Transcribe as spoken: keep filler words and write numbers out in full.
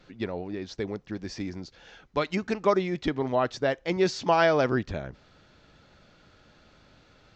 you know, as they went through the seasons. But you can go to YouTube and watch that, and you smile every time.